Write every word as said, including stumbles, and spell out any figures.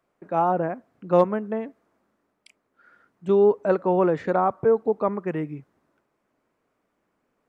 सरकार है, गवर्नमेंट ने जो अल्कोहल है, शराब पे को कम करेगी,